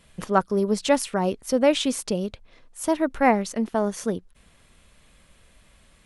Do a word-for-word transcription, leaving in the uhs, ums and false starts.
luckily was just right, so there she stayed, said her prayers, and fell asleep.